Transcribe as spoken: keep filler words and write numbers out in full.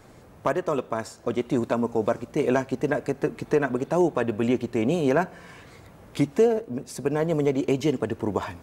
pada tahun lepas, objektif utama Kobar kita ialah kita nak kita, kita nak bagi tahu pada belia kita ini ialah kita sebenarnya menjadi ejen pada perubahan.